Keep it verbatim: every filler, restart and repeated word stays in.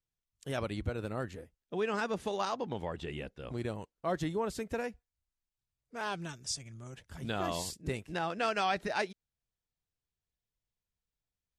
Yeah, but are you better than R J? We don't have a full album of R J yet, though. We don't. R J, you want to sing today? Nah, I'm not in the singing mood. God, no, you guys stink. No, no, no. I, th- I